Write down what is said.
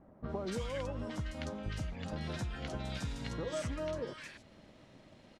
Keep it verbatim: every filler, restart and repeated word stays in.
Поем, все родное.